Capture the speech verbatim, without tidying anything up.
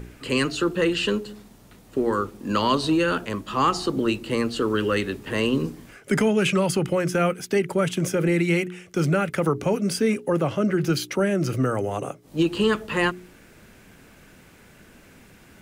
cancer patient for nausea and possibly cancer-related pain. The coalition also points out State Question seven eighty-eight does not cover potency or the hundreds of strands of marijuana. You can't pass